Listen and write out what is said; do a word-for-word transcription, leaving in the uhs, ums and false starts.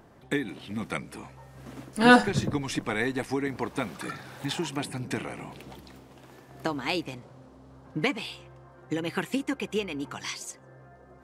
Él, no tanto. Ah. Es casi como si para ella fuera importante. Eso es bastante raro. Toma, Aiden. Bebe. Lo mejorcito que tiene Nicolás.